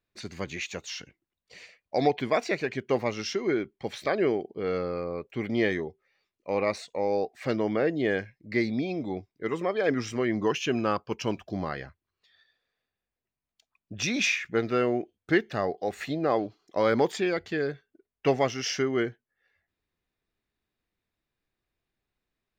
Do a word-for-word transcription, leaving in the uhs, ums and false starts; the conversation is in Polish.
dwadzieścia trzy. O motywacjach, jakie towarzyszyły powstaniu e, turnieju oraz o fenomenie gamingu rozmawiałem już z moim gościem na początku maja. Dziś będę pytał o finał, o emocje, jakie towarzyszyły